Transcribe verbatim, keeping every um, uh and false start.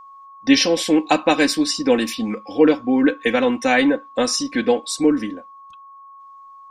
Des chansons apparaissent aussi dans les films Rollerball et Valentine ainsi que dans Smallville.